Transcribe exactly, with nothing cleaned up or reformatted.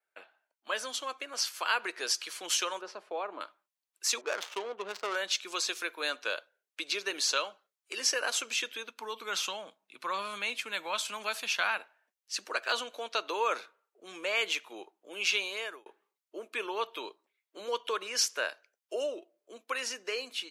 Mas não são apenas fábricas que funcionam dessa forma. Se o garçom do restaurante que você frequenta pedir demissão, ele será substituído por outro garçom e provavelmente o negócio não vai fechar. Se por acaso um contador, um médico, um engenheiro, um piloto, um motorista ou um presidente